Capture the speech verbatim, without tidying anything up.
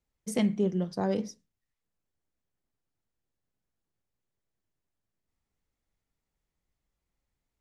sentirlo, ¿sabes?